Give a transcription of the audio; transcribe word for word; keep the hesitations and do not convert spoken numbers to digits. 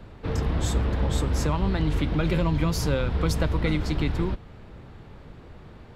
On saute, on saute. C'est vraiment magnifique, malgré l'ambiance euh, post-apocalyptique et tout.